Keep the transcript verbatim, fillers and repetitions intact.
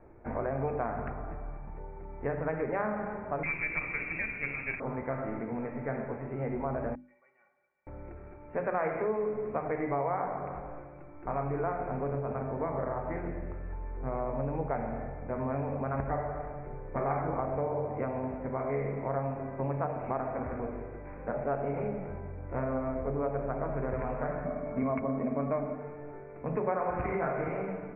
oleh anggota. Ya, selanjutnya komunikasi, dikomunikasikan posisinya di mana dan setelah itu sampai di bawah, alhamdulillah anggota Sat Narkoba berhasil uh, menemukan dan menangkap pelaku atau yang sebagai orang pemesan barang tersebut. Dan saat ini uh, kedua tersangka sudah diamankan di Mapolres Jeneponto. Untuk barang bukti saat ini